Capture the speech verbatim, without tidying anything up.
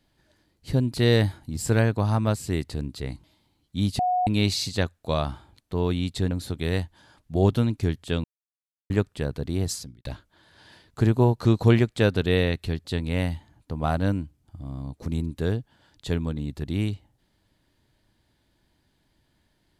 현재 이스라엘과 하마스의 전쟁, 이 전쟁의 시작과 또 이 전쟁 속에 모든 결정을 권력자들이 했습니다. 그리고 그 권력자들의 결정에 또 많은 어, 군인들, 젊은이들이